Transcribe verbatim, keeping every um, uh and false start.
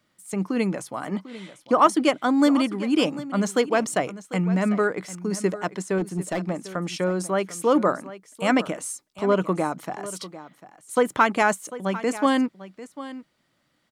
including this one. Including this one. You'll also get unlimited also reading get unlimited on the Slate website the Slate and member-exclusive episodes and segments from shows like Slow Burn, like Amicus, Amicus, Political Gabfest. Political Gabfest. Slate's podcasts Slate's like, podcasts this one, like this one